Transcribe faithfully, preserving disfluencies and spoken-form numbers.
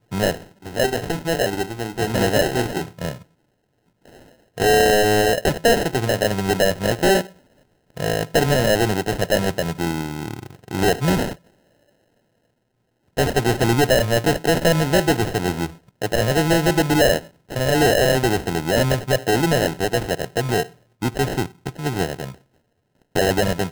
Ναι, ναι, ναι, γιατί δεν είναι. Πρέπει να ήταν με τα μέσα, θέλουμε να δούμε και πώς θα ήταν όταν τη διεθνούμε. Πρέπει να προσελογεί τα μέσα, πρέπει να δεν προσελογεί. Τα μέσα δεν πουλά. Δεν προσελογεί. Αν μας είναι πολύ μεγάλη, θα τα φλάκα, πέντε ή τόσοι, έτσι δεν ξέρω να κάνει. Αλλά για να τον